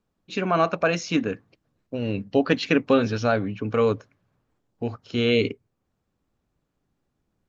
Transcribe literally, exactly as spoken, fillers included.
tira uma nota parecida, com pouca discrepância, sabe, de um para outro. Porque